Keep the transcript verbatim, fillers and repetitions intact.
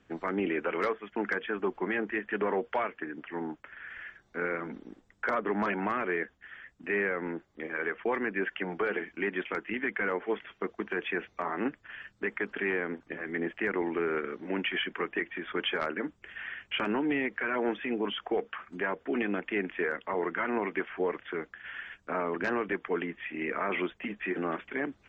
din familie, dar vreau să spun că acest document este doar o parte dintr-un uh, cadru mai mare de uh, reforme, de schimbări legislative care au fost făcute acest an de către uh, Ministerul Muncii și Protecției Sociale, și anume care au un singur scop, de a pune în atenție a organelor de forță, a organelor de poliție, a justiției noastre,